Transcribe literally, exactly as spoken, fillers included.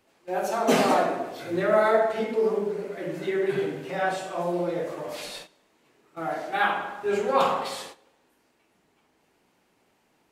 That's how wide it is. And there are people who, in theory, can cast all the way across. All right, now, there's rocks.